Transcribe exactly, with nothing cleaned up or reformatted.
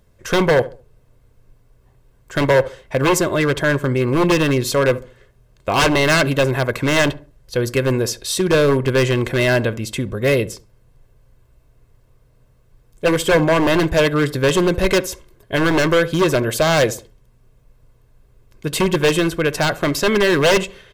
Trimble. Trimble had recently returned from being wounded, and he's sort of the odd man out. He doesn't have a command, so he's given this pseudo-division command of these two brigades. There were still more men in Pettigrew's division than Pickett's, and remember, he is undersized. The two divisions would attack from Seminary Ridge